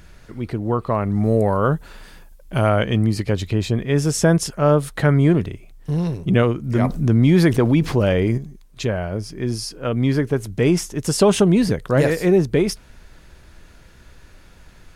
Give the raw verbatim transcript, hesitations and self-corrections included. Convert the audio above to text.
we could work on more uh, in music education is a sense of community. Mm. You know, the yep. the music that we play, jazz, is a music that's based, it's a social music, right? Yes. It, it is based